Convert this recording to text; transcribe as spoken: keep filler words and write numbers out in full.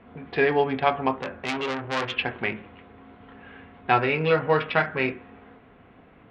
Today we'll be talking about the angler horse checkmate. Now the angler horse checkmate